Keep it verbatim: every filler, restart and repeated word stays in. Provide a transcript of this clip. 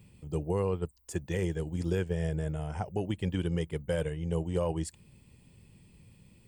the world of today that we live in and uh, how, what we can do to make it better. You know, we always